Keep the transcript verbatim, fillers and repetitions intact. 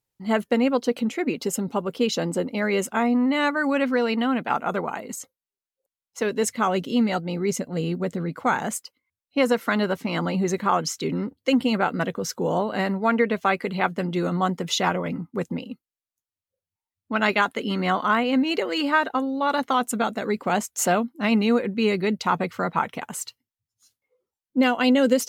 and have been able to contribute to some publications in areas I never would have really known about otherwise. So this colleague emailed me recently with a request. He has a friend of the family who's a college student thinking about medical school and wondered if I could have them do a month of shadowing with me. When I got the email, I immediately had a lot of thoughts about that request, so I knew it would be a good topic for a podcast. Now, I know this